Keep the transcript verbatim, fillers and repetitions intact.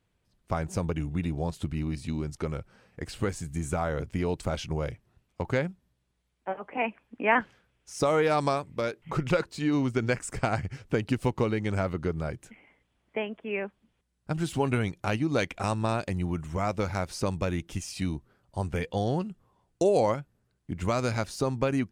find somebody who really wants to be with you and is going to express his desire the old-fashioned way. Okay? Okay, yeah. Sorry, Alma, but good luck to you with the next guy. Thank you for calling and have a good night. Thank you. I'm just wondering, are you like Alma and you would rather have somebody kiss you on their own, or you'd rather have somebody who